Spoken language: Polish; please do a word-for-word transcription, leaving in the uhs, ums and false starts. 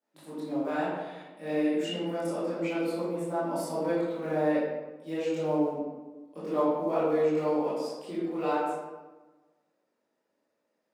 dwudniowe. Yy, już nie mówiąc o tym, że dosłownie znam osoby, które jeżdżą od roku albo jeżdżą od kilku lat